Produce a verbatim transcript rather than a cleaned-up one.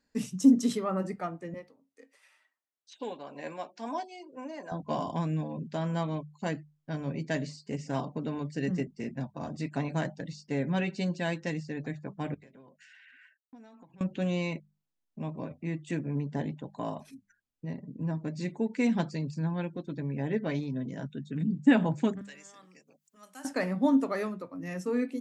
いちにち暇な時間ってねと思って。そうだね。ま、たまにね、なんか、あの、旦那が帰っあの、いたりしてさ、子供連れうん。てって、なんか、実家に帰ったりして、丸一日空いたりする時とかあるけど、ま、なんかほんとに、なんか YouTube 見たりとか、ね、なんか自己啓発に繋がることでもやればいいのになと自分では思っうーん、たりするけど。ま、確かに本とか読むとかね、そういうき